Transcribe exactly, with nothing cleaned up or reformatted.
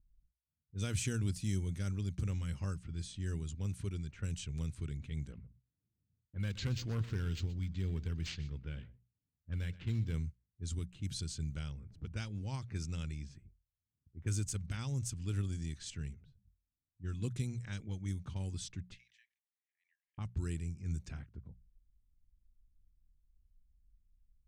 As I've shared with you, what God really put on my heart for this year was one foot in the trench and one foot in kingdom. And that trench warfare is what we deal with every single day. And that kingdom is what keeps us in balance. But that walk is not easy because it's a balance of literally the extremes. You're looking at what we would call the strategic, operating in the tactical.